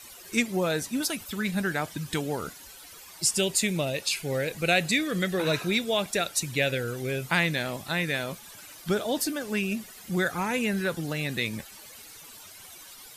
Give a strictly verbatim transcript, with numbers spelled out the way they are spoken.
It was. It was like three hundred out the door. Still too much for it. But I do remember, like, we walked out together with... I know, I know. But ultimately, where I ended up landing,